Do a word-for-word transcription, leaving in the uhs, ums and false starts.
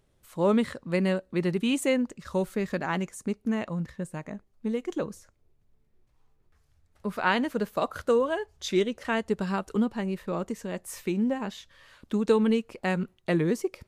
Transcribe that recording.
Ich freue mich, wenn ihr wieder dabei seid. Ich hoffe, ihr könnt einiges mitnehmen und ich würde sagen, wir legen los. Auf einen der Faktoren, die Schwierigkeit, überhaupt unabhängige Verwaltungsräte zu finden, hast du, Dominik, ähm, eine Lösung